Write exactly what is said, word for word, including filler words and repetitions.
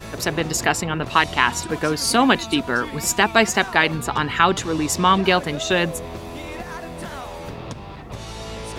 I've been discussing on the podcast, but goes so much deeper with step-by-step guidance on how to release mom guilt and shoulds.